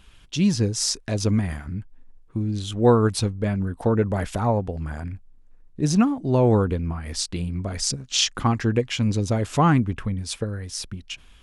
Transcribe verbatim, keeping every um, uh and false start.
Jesus, as a man, whose words have been recorded by fallible men, is not lowered in my esteem by such contradictions as I find between his various speech.